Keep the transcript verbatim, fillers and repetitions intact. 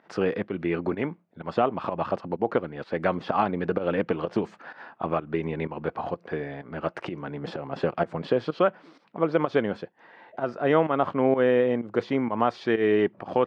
מוצרי אפל בארגונים, למשל, מחר ב-אחת עשרה בבוקר אני אעשה גם שעה, אני מדבר על אפל רצוף, אבל בעניינים הרבה פחות מרתקים, אני משאר מאשר אייפון שש עשרה, אבל זה מה שאני עושה. אז היום אנחנו נפגשים ממש פחות